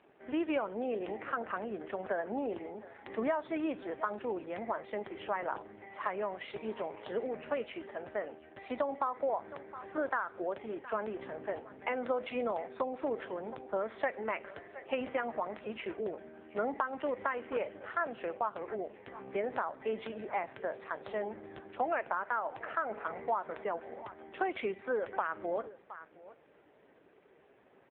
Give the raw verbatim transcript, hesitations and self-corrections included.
Livio 逆龄抗糖饮中的逆龄，主要是意指帮助延缓身体衰老，采用十一种植物萃取成分，其中包括四大国际专利成分 Enzogenol 松树醇和 Certmax 黑姜黄提取物，能帮助代谢碳水化合物，减少 A G E S 的产生，从而达到抗糖化的效果。萃取自法国。